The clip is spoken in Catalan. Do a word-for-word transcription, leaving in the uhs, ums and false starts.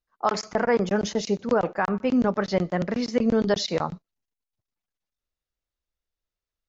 Els terrenys on se situa el càmping no presenten risc d'inundació.